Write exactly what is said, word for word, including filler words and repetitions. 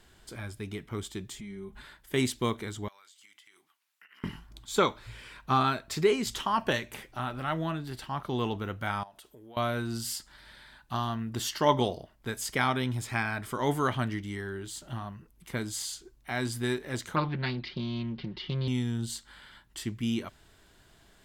as they get posted to Facebook as well as YouTube. So uh, today's topic uh, that I wanted to talk a little bit about was um, the struggle that scouting has had for over one hundred years, um, because as the as COVID nineteen continues to be a